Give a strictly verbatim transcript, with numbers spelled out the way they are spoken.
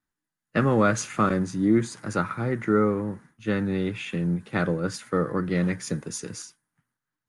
M O S finds use as a hydrogenation catalyst for organic synthesis.